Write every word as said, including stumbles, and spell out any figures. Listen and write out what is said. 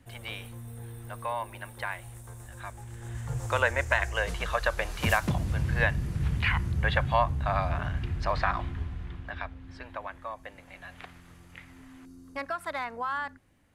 ที่ดีแล้วก็มีน้ำใจนะครับก็เลยไม่แปลกเลยที่เขาจะเป็นที่รักของเพื่อนๆโดยเฉพาะสาวๆนะครับซึ่งตะวันก็เป็นหนึ่งในนั้นงั้นก็แสดงว่า